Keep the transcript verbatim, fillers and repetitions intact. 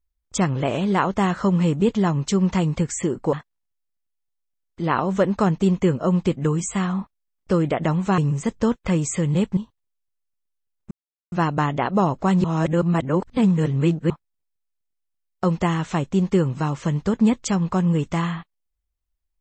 Chẳng lẽ lão ta không hề biết lòng trung thành thực sự của lão vẫn còn tin tưởng ông tuyệt đối sao? Tôi đã đóng vai mình rất tốt, thầy Snape. Và bà đã bỏ qua nhiều order mà đốt đành ngờn mình. Ông ta phải tin tưởng vào phần tốt nhất trong con người ta.